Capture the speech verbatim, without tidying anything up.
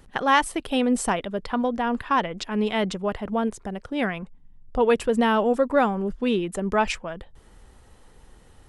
At last they came in sight of a tumbled-down cottage on the edge of what had once been a clearing, but which was now overgrown with weeds and brushwood.